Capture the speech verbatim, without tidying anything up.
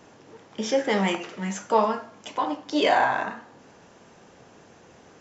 it's just that my my score cannot make it ah